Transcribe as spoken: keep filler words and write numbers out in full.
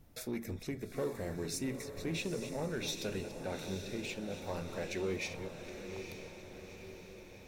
Successfully complete the program will receive completion of honors study documentation upon graduation.